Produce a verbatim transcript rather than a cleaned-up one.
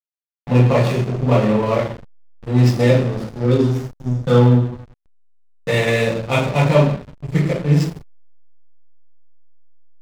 uma empatia um pouco maior, um esmero nas coisas. Então, é, a, a, a, eles